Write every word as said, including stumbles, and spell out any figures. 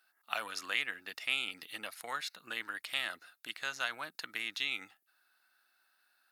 I was later detained in a forced labor camp because I went to Beijing.